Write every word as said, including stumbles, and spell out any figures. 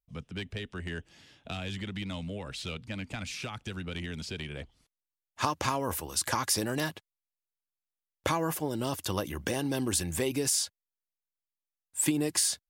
but the big paper here uh, is going to be no more. So it kind of kind of shocked everybody here in the city today. How powerful is Cox Internet? Powerful enough to let your band members in Vegas, Phoenix,